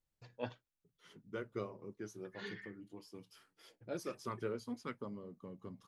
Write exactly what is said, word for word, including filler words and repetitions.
D'accord, ok, ça va partir pour Microsoft. Ah, ça- c'est intéressant ça comme, comme, comme